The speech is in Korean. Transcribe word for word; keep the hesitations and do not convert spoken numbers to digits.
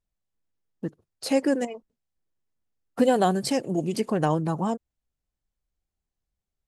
그 최근에 그냥 나는 책, 뭐 뮤지컬 나온다고 하면